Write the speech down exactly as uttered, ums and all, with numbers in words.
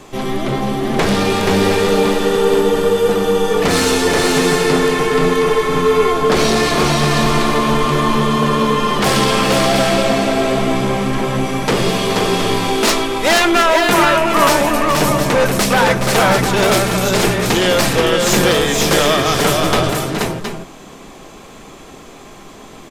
Near the station.